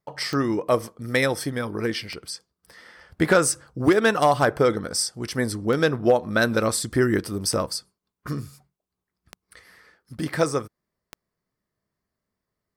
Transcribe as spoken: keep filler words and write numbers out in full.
true of male-female relationships. Because women are hypergamous, which means women want men that are superior to themselves. Because of